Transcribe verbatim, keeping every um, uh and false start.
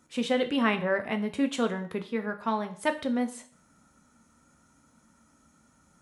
She shut it behind her, and the two children could hear her calling, "Septimus!"